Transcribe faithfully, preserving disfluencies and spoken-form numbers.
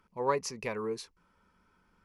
"All right," said Cattaruz.